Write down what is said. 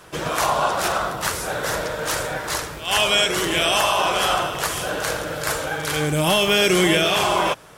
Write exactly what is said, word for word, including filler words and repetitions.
Ave Ruya, Ave Ruya.